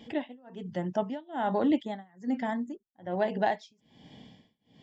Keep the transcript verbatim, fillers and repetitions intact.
فكرة حلوة جدًا. طب يالّا باقول لِك إيه، أنا هاعزمِك عندي، أدوّقِك بقى cheese